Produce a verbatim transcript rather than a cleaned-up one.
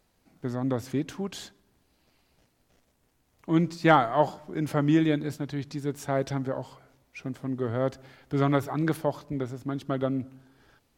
besonders wehtut. Und ja, auch in Familien ist natürlich diese Zeit, haben wir auch schon von gehört, besonders angefochten, dass es manchmal dann